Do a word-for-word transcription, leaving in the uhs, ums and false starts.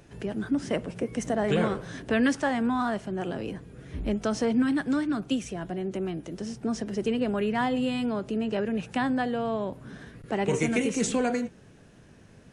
Piernas, no sé, pues qué, qué estará de claro. moda. Pero no está de moda defender la vida. Entonces no es, no es noticia aparentemente. Entonces no sé, pues se tiene que morir alguien o tiene que haber un escándalo para que sea noticia. Porque creen que solamente